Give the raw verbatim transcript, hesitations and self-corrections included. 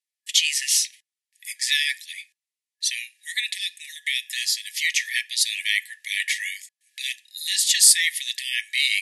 of Jesus. Exactly. So we're going to talk more about this in a future episode of Anchored by Truth, but let's just say for the time being,